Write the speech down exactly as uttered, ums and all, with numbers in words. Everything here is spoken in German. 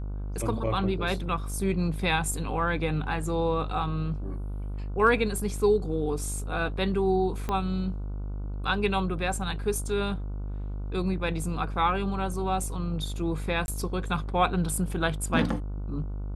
Es kommt drauf an, wie weit du nach Süden fährst in Oregon. Also ähm, Oregon ist nicht so groß. Äh, wenn du von, angenommen, du wärst an der Küste, irgendwie bei diesem Aquarium oder sowas und du fährst zurück nach Portland, das sind vielleicht zwei Stunden.